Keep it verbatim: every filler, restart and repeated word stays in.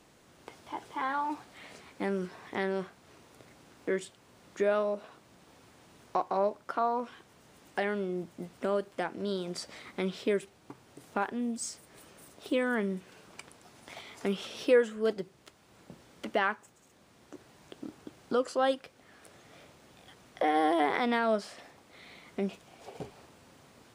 Pat Pow, and and there's drill alcohol. I don't know what that means. And here's buttons here, and and here's what the back looks like. Uh, and I was and